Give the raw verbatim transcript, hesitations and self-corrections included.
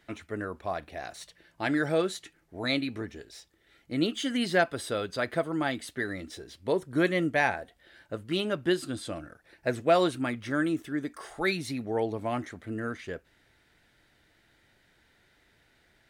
Entrepreneur Podcast. I'm your host, Randy Bridges. In each of these episodes, I cover my experiences, both good and bad, of being a business owner, as well as my journey through the crazy world of entrepreneurship.